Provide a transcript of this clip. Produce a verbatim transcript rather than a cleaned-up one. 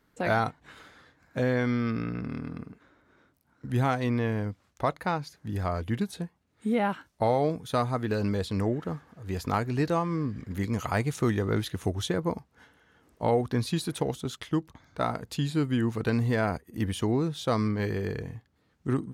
Tak. Ja. Øhm, vi har en øh, podcast, vi har lyttet til. Ja. Og så har vi lavet en masse noter, og vi har snakket lidt om, hvilken rækkefølge, hvad vi skal fokusere på. Og den sidste torsdags klub, der teasede vi jo for den her episode, som... Øh, vil du